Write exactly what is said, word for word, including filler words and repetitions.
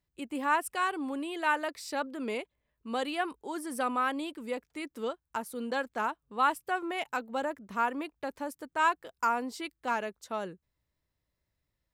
इतिहासकार मुनी लालक शब्दमे, 'मरियम उज जमानीक व्यक्तित्व आ सुन्दरता वास्तवमे अकबरक धार्मिक तटस्थताक आंशिक कारक छल।